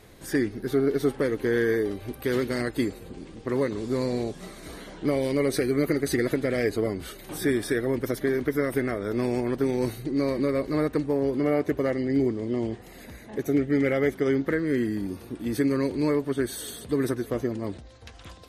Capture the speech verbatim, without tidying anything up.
Sí, eso, eso espero, que, que vengan aquí. Pero bueno, no, no, no lo sé, yo me imagino que sí, que la gente hará eso, vamos. Sí, sí, acabo de empezar, es que empecé a hacer nada, no, no tengo, no, no, no me da tiempo, no me da tiempo a dar ninguno, no. Esta es mi primera vez que doy un premio y, y siendo nuevo pues es doble satisfacción, vamos.